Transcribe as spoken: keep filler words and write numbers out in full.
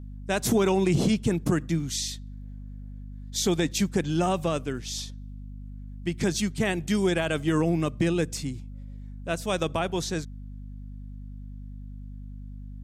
That's what only He can produce, so that you could love others, because you can't do it out of your own ability. That's why the Bible says,